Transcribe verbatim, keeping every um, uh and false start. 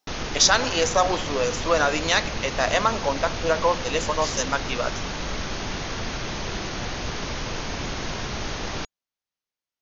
Esan iezaguzue zuen adinak eta eman kontakturako telefono zenbaki bat.